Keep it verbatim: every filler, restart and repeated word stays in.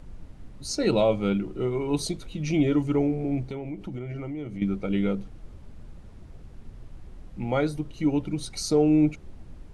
Sei lá, velho. Eu, eu sinto que dinheiro virou um, um tema muito grande na minha vida, tá ligado? Mais do que outros que são